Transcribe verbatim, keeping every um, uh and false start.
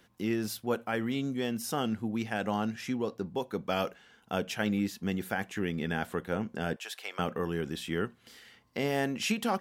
is what Irene Yuan Sun, who we had on, she wrote the book about uh, Chinese manufacturing in Africa, uh, just came out earlier this year. And she talked